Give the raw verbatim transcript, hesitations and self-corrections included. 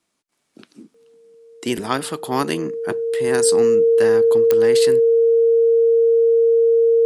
The live recording appears on their compilation